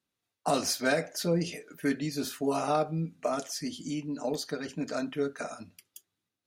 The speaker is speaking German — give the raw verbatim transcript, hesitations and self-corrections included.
Als Werkzeug für dieses Vorhaben bat sich ihnen ausgerechnet ein Türke an.